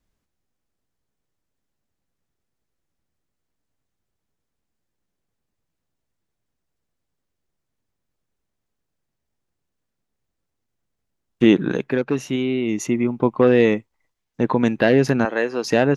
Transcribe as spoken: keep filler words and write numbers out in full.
Sí, le- creo que sí, sí vi un poco de, de comentarios en las redes sociales